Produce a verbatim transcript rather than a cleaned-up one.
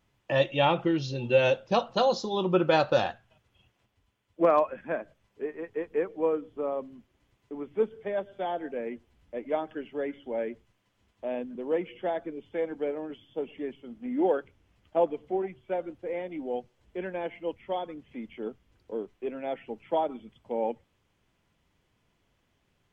at Yonkers, and uh, tell tell us a little bit about that. Well, it, it, it was um, it was this past Saturday at Yonkers Raceway, and the racetrack in the Standardbred Owners Association of New York held the forty-seventh annual International Trotting Feature, or International Trot as it's called.